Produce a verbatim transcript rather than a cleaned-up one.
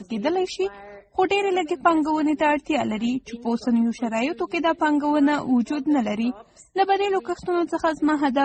کېدلی شي، خو ډېرې لږې پانګونې ته اړتیا لري چې په اوسنیو شرایطو کې دا پانګونه وجود نه لري. له بدیلو کښتونو څخه زما هدف